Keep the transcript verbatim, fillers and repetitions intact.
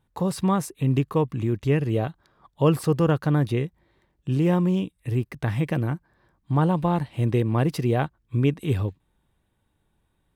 Cosmas ᱤᱱᱰᱤᱠᱚᱯ ᱞᱩᱴᱤᱭᱟᱨ ᱨᱮᱭᱟᱜ ᱚᱞ ᱥᱚᱫᱚᱨ ᱟᱠᱟᱱᱟ ᱡᱮ ᱞᱤᱭᱟᱢᱤ ᱨᱤᱠ ᱛᱟᱦᱮᱸ ᱠᱟᱱᱟ ᱢᱟᱞᱟᱵᱟᱨ ᱦᱮᱸᱫᱮ ᱢᱟᱹᱨᱤᱪ ᱨᱮᱭᱟᱜ ᱢᱤᱫ ᱮᱦᱚᱵ ᱾